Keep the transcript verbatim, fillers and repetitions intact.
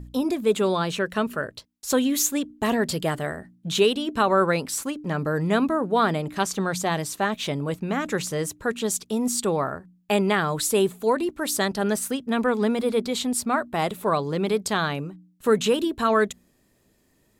Individualize your comfort so you sleep better together. J D Power ranks Sleep Number number one in customer satisfaction with mattresses purchased in-store. And now save forty percent on the Sleep Number limited edition smart bed for a limited time. For J D Power